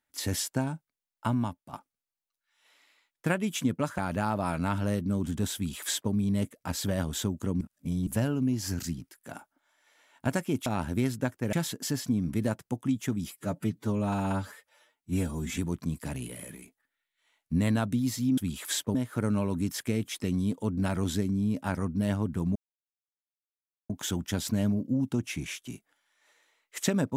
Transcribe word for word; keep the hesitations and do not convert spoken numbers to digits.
Cesta a mapa. Tradičně Plachá dává nahlédnout do svých vzpomínek a svého soukromí velmi zřídka. A tak je časová hvězda, která čas se s ním vydat po klíčových kapitolách jeho životní kariéry. Nenabízím svých vzpomínek chronologické čtení od narození a rodného domu k současnému útočišti. Chceme